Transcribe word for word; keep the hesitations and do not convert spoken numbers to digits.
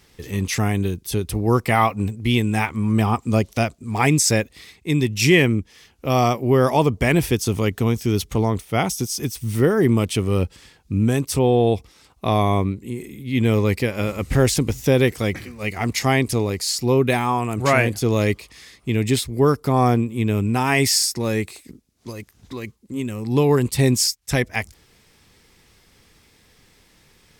and trying to, to, to work out and be in that like that mindset in the gym, uh, where all the benefits of like going through this prolonged fast, it's it's very much of a mental, um, you, you know, like a, a parasympathetic, like like I'm trying to like slow down. I'm right. trying to like, you know, just work on, you know, nice like like like you know lower intense type act.